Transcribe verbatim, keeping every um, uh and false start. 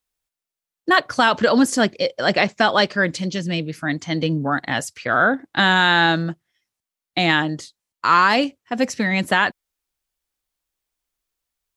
not clout, but almost like, it, like I felt like her intentions maybe for intending weren't as pure. Um, and I have experienced that.